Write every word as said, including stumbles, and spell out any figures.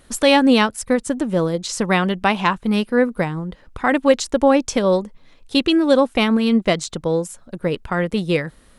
lay on the outskirts of the village, surrounded by half an acre of ground, part of which the boy tilled, keeping the little family in vegetables a great part of the year.